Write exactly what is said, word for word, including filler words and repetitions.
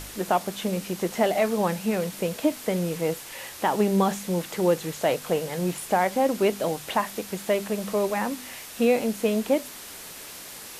this opportunity to tell everyone here in Saint Kitts and Nevis that we must move towards recycling. And we've started with our plastic recycling program here in Saint Kitts.